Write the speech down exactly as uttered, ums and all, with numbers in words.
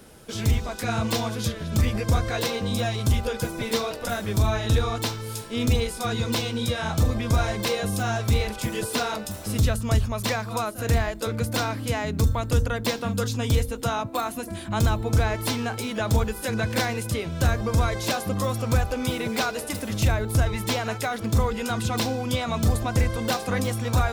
Живи пока можешь, двигай поколения, иди только вперед, пробивай лед. Имей свое мнение, убивай беса, верь в чудеса. Сейчас в моих мозгах воцаряет только страх. Я иду по той тропе, там точно есть эта опасность. Она пугает сильно и доводит всех до крайности. Так бывает часто, просто в этом мире гадости встречаются везде, на каждом пройденном шагу. Не могу смотреть туда, в стороне сливаю